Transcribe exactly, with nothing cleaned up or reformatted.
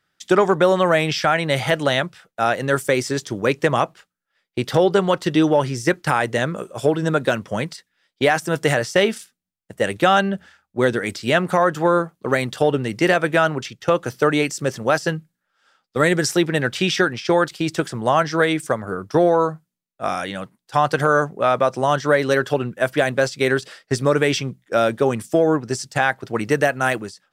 stood over Bill in the rain, shining a headlamp uh, in their faces to wake them up. He told them what to do while he zip-tied them, holding them at gunpoint. He asked them if they had a safe, if they had a gun, where their A T M cards were. Lorraine told him they did have a gun, which he took, a thirty-eight Smith and Wesson. Lorraine had been sleeping in her T-shirt and shorts. Keys took some lingerie from her drawer, uh, you know, taunted her uh, about the lingerie, later told F B I investigators his motivation uh, going forward with this attack, with what he did that night, was